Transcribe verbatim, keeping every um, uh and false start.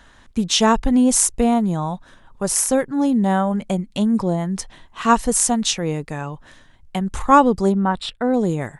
The Japanese Spaniel was certainly known in England half a century ago, and probably much earlier.